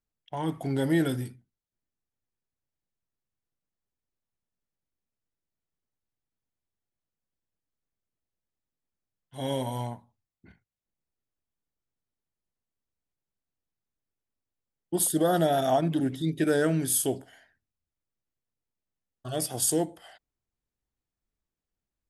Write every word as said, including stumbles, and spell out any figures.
اه تكون جميلة دي. اه اه. بص بقى، انا عندي روتين كده يومي الصبح. انا اصحى الصبح،